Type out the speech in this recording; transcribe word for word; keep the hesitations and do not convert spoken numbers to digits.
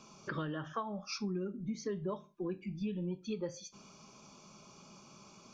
Il intègre la Fachhochschule Düsseldorf pour étudier le métier d'assistant.